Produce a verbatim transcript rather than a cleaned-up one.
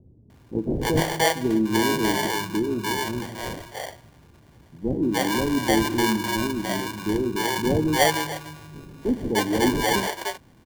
Well, the first way of building very labor in the building, it's a way